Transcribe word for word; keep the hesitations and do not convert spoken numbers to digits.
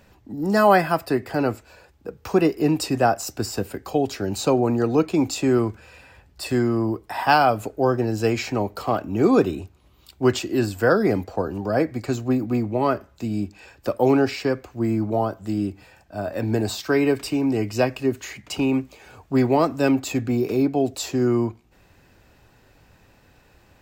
Now I have to kind of put it into that specific culture. And so when you're looking to to have organizational continuity, which is very important, right? Because we, we want the the ownership, we want the uh, administrative team, the executive tr- team, we want them to be able to